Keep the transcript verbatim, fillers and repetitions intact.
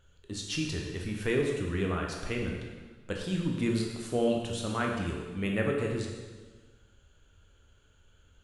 is cheated if he fails to realize payment, but he who gives form to some ideal may never get his